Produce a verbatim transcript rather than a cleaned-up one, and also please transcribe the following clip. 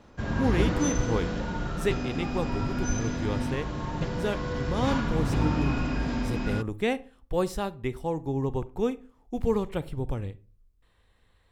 মোৰ এইটোৱে ভয় যে এনেকুৱা বহুতো ভাৰতীয় আছে যাৰ ইমান পইচাৰ লোভ যে তেওঁলোকে পইচাক দেশৰ গৌৰৱতকৈ ওপৰত ৰাখিব পাৰে।